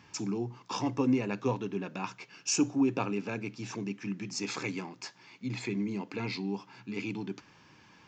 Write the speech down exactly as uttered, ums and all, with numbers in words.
Sous l'eau, cramponné à la corde de la barque, secoué par les vagues qui font des culbutes effrayantes. Il fait nuit en plein jour, les rideaux de